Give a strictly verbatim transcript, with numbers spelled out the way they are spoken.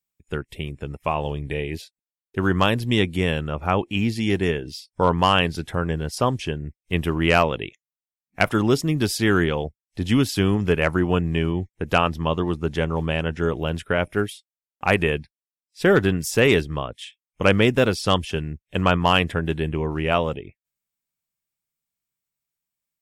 thirteenth and the following days. It reminds me again of how easy it is for our minds to turn an assumption into reality. After listening to Serial, did you assume that everyone knew that Don's mother was the general manager at LensCrafters? I did. Sarah didn't say as much, but I made that assumption and my mind turned it into a reality.